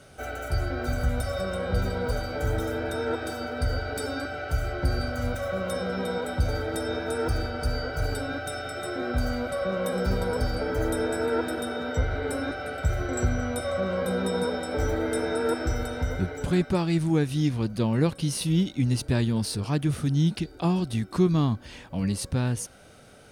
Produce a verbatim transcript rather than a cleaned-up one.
Préparez-vous à vivre dans l'heure qui suit une expérience radiophonique hors du commun. En l'espace